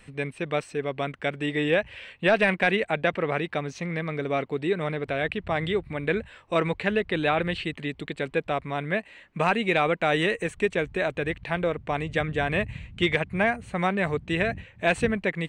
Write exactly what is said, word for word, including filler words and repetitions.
दिन से बस सेवा बंद कर दी गई है। यह जानकारी अड्डा प्रभारी कमल सिंह ने मंगलवार को दी। उन्होंने बताया कि पांगी उपमंडल और मुख्यालय किल्याड़ में शीत ऋतु के चलते तापमान में भारी गिरावट आई है। इसके चलते अत्यधिक ठंड और पानी जम जाने की घटना सामान्य होती है। ऐसे में तकनीकी